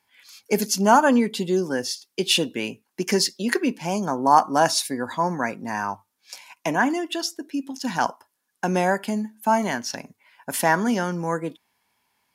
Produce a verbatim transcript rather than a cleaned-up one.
If it's not on your to-do list, it should be, because you could be paying a lot less for your home right now. And I know just the people to help. American Financing, a family-owned mortgage